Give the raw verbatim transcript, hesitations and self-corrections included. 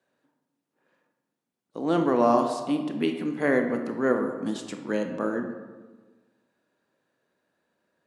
The Limberlost ain't to be compared with the river, Mister Redbird.